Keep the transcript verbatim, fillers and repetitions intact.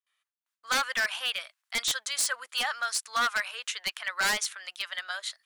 Love it or hate it, and shall do so with the utmost love or hatred that can arise from the given emotion.